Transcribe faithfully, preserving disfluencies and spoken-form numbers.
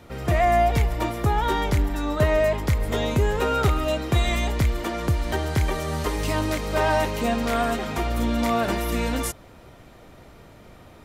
Can't look back, can't run from what I feel inside.